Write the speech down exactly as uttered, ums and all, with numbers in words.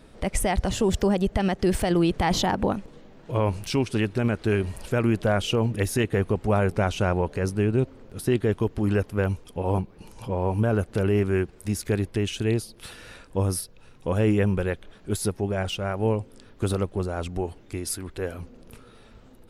szert a Sóstóhegyi temető felújításából. A Sóstóhegyi temető felújítása egy székelykapu állításával kezdődött. A székelykapu, illetve a, a mellette lévő díszkerítés rész az a helyi emberek összefogásával, közalakozásból készült el.